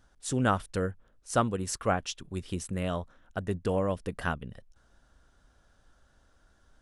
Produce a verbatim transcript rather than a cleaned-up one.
Soon after, somebody scratched with his nail at the door of the cabinet.